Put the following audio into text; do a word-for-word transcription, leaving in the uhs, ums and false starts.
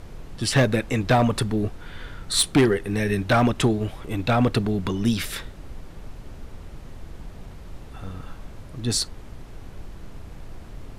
Just have that indomitable spirit and that indomitable, indomitable belief. Uh, I'm just